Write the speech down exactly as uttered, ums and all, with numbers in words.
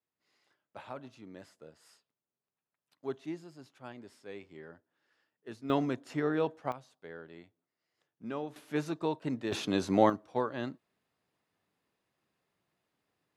But how did you miss this? What Jesus is trying to say here is no material prosperity, no physical condition is more important